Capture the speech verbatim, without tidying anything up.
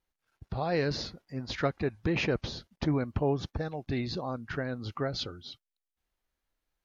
Pius instructed bishops to impose penalties on transgressors.